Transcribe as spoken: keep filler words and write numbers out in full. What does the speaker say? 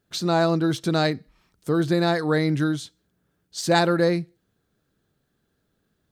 Bucks and Islanders tonight. Thursday night, Rangers. Saturday,